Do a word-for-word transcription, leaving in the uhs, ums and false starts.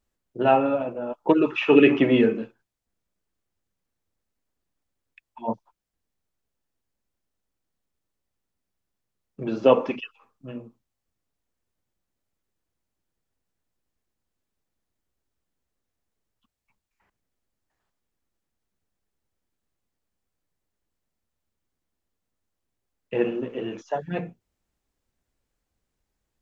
لا لا لا، ده كله في الشغل الكبير ده. اه، بالظبط كده. مم. ال- السمك.